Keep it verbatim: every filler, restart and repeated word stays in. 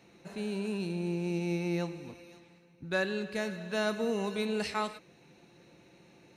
بل كذبوا بالحق